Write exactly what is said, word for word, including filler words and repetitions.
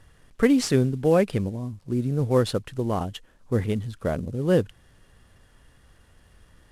Pretty soon the boy came along, leading the horse up to the lodge where he and his grandmother lived.